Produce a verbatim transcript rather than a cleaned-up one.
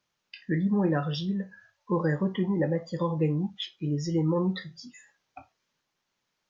Le limon et l'argile auraient retenu la matière organique et les éléments nutritifs.